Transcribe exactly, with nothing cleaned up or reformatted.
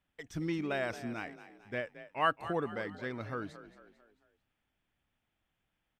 to me last night that our quarterback, Jalen Hurts,